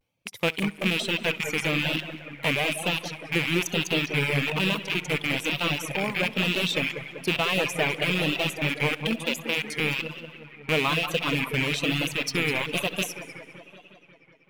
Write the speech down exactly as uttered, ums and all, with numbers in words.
For information purposes only, and as such, the views contained herein are not to be taken as advice or recommendation to buy or sell any investment or interest thereto. Reliance upon information in this material is at the